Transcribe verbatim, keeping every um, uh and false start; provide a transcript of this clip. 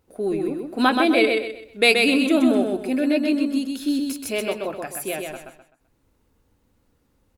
kuyu kuma bende be gin jomoko kendo ne gin gi kit telo kod siasa.